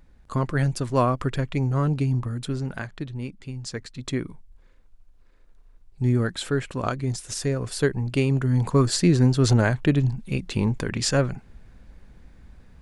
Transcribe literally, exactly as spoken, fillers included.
Comprehensive law protecting non-game birds was enacted in eighteen sixty-two. New York's first law against the sale of certain game during closed seasons was enacted in eighteen thirty-seven.